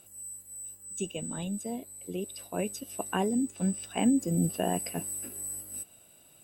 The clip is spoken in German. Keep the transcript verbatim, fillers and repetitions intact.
Die Gemeinde lebt heute vor allem von Fremdenwerke.